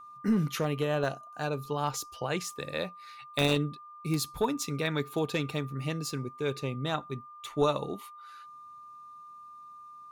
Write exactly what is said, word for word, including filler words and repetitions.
trying to get out of, out of last place there. And his points in game week fourteen came from Henderson with thirteen, Mount with twelve.